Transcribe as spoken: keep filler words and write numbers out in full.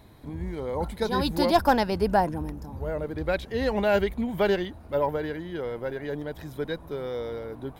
Oui, euh, en tout cas, j'ai envie de te dire qu'on avait des badges en même temps. Ouais, on avait des badges et on a avec nous Valérie. Alors Valérie, euh, Valérie animatrice vedette euh, depuis